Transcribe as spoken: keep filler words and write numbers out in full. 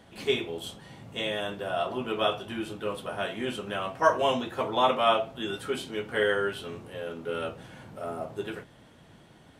cables, and uh, a little bit about the do's and don'ts about how to use them. Now in part one we covered a lot about you know, the twisting of pairs and, and uh, uh, the different